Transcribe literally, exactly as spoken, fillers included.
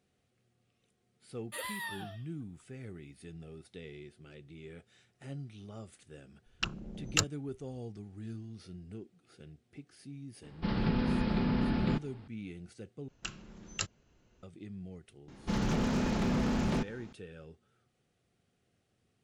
So people knew fairies in those days, my dear, and loved them, together with all the Ryls and Knooks and Pixies and Nymphs and other beings that belong of immortals. Fairy tale